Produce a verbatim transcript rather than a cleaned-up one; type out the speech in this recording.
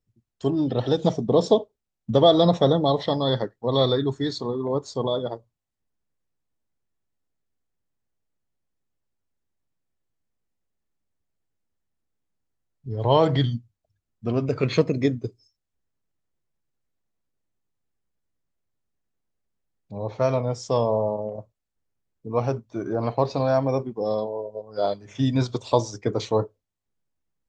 طول رحلتنا في الدراسه. ده بقى اللي انا فعليا ما اعرفش عنه اي حاجه، ولا الاقي له فيس ولا الاقي له واتس ولا اي حاجه. يا راجل، ده الواد ده كان شاطر جدا. هو فعلا لسه الواحد يعني حوار ثانوية عامة ده بيبقى يعني فيه نسبة حظ كده شوية.